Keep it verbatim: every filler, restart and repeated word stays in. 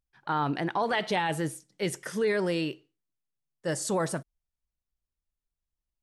Um, and all that jazz is is clearly the source of